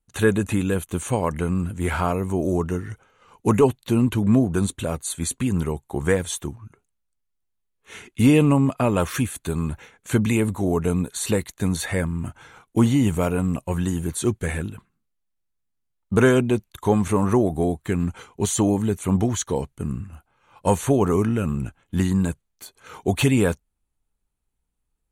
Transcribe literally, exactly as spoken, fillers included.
trädde till efter fadern vid harv och order, och dottern tog moderns plats vid spinnrock och vävstol. Genom alla skiften förblev gården släktens hem och givaren av livets uppehälle. Brödet kom från rågåken och sovlet från boskapen, av fårullen, linet och kreat